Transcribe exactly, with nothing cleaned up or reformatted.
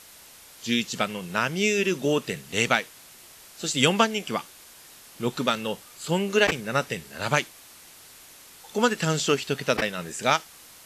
じゅういちばんのナミュール ごてんゼロ 倍。そしてよんばん人気は、ろくばんのソングライン ななてんなな 倍。ここまで単勝一桁台なんですが、